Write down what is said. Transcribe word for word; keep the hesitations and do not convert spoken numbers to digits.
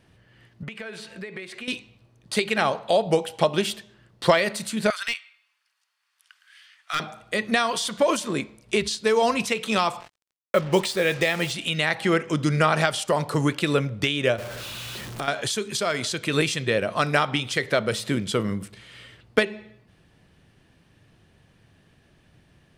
Because they basically taken out all books published prior to two thousand eight. Um, and now, supposedly, it's they were only taking off uh, books that are damaged, inaccurate, or do not have strong curriculum data. Uh, so, sorry, circulation data are not being checked out by students or removed. But